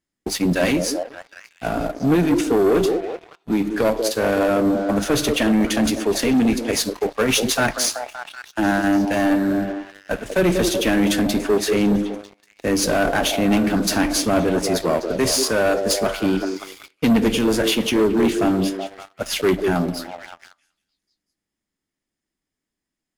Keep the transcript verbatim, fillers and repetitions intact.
fourteen days. Uh, moving forward, we've got um, on the first of January twenty fourteen, we need to pay some corporation tax, and then at the thirty-first of January twenty fourteen, there's uh, actually an income tax liability as well. But this uh, this lucky individual is actually due a refund of three pounds.